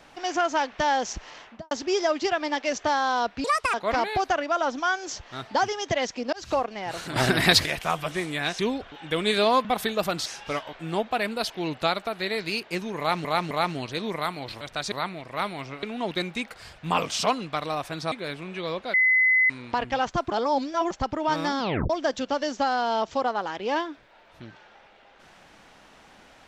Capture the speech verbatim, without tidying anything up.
més exactes. Desvia lleugerament aquesta pilota que pot arribar a les mans de Dimitrescu. No és córner. És que ja estava patint ja. Tu, Déu-n'hi-do, perfil defensiu. Però no parem d'escoltar-te, Tere, dir Edu Ram, Ram, Ramos, Edu Ramos. Està sent Ramos, Ramos. És un autèntic malson per la defensa. És un jugador que... Perquè l'està provant, està provant molt de xutar des de fora de l'àrea.